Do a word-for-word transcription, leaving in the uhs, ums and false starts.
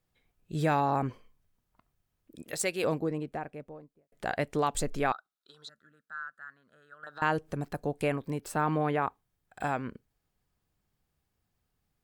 Ja sekin on kuitenkin tärkeä pointti, että, että lapset ja ihmiset ylipäätään niin ei ole välttämättä kokenut niitä samoja äm,